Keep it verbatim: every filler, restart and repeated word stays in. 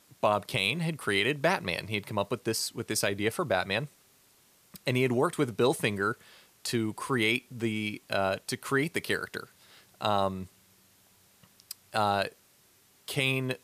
Bob Kane had created Batman. He had come up with this with this idea for Batman, and he had worked with Bill Finger to create the uh, to create the character. Um, uh, Kane